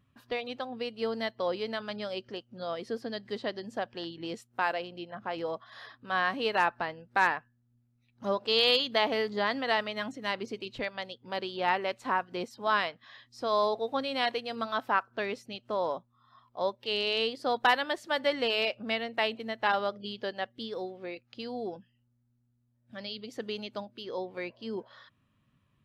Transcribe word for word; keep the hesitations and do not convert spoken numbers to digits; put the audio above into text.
After nitong video na 'to, yun naman yung i-click nyo. Isusunod ko siya dun sa playlist para hindi na kayo mahirapan pa. Okay, dahil dyan, marami nang sinabi si Teacher Maria. Let's have this one. So, kukunin natin yung mga factors nito. Okay, so para mas madali, meron tayong tinatawag dito na P over Q. Ano ibig sabihin nitong P over Q?